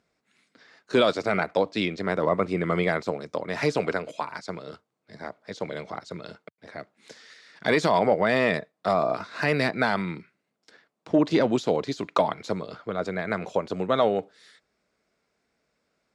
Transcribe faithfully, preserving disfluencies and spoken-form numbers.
คือเราจะถนัดโต๊ะจีนใช่ไหมแต่ว่าบางทีเนี่ยมันมีการส่งในโต๊ะเนี่ยให้ส่งไปทางขวาเสมอนะครับให้ส่งไปทางขวาเสมอนะครับอันที่สองบอกว่าเอ่อให้แนะนำผู้ที่อาวุโสที่สุดก่อนเสมอเวลาจะแนะนำคนสมมุติว่าเรา